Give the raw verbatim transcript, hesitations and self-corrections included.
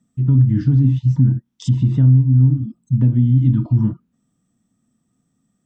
Époque du joséphisme qui fit fermer nombre d'abbayes et de couvents.